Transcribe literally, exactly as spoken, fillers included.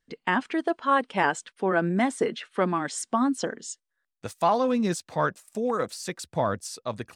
after the podcast for a message from our sponsors. The following is part four of six parts of the